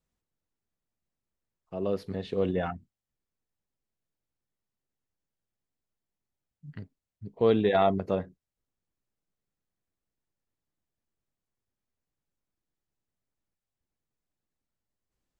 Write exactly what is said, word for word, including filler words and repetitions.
خلاص ماشي، قول لي يا عم. قول لي يا عم طيب.